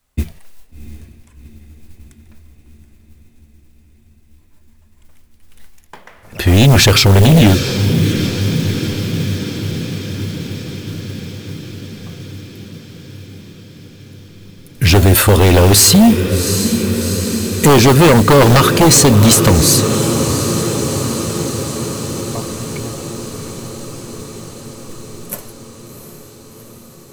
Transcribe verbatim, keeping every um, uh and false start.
Puis nous cherchons le milieu. Je vais forer là aussi, et je vais encore marquer cette distance.